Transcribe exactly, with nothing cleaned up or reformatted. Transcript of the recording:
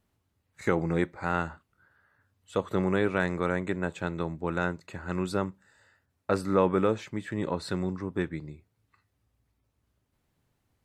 خیابونای پهن، ساختمونای رنگارنگ نچندان بلند که هنوزم از لابلاش میتونی آسمون رو ببینی.